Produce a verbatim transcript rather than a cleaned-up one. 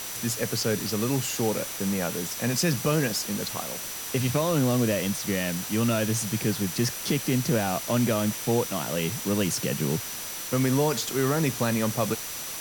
This episode is a little shorter than the others, and it says bonus in the title. If you're following along with our Instagram, you'll know this is because we've just kicked into our ongoing fortnightly release schedule. When we launched, we were only planning on publishing